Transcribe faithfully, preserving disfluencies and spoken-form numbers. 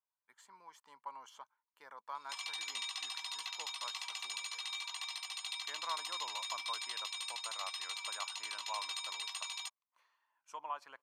Esimerkiksi muistiinpanoissa kerrotaan näistä hyvin yksityiskohtaisista suunnitelmista. Kenraali Jodl antoi tiedot operaatioista ja niiden valmisteluista. Suomalaisille